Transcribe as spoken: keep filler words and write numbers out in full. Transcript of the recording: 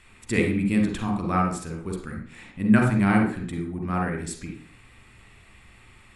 Daggy began to talk aloud instead of whispering, and nothing I could do would moderate his speed.